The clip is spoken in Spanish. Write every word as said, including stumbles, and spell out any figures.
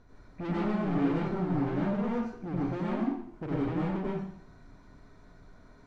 tienen numerosas membranas y son frecuentes.